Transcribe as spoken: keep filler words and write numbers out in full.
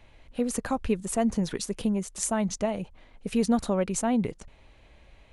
Here is a copy of the sentence which the king is to sign today, if he has not already signed it.